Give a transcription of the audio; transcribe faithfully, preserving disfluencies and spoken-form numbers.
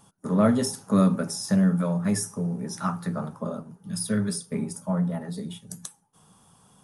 The largest club at Centerville High School is Octagon Club, a service-based organization.